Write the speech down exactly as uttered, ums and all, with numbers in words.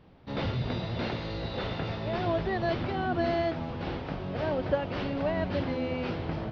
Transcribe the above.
And I was in the comments, and I was talking to Anthony.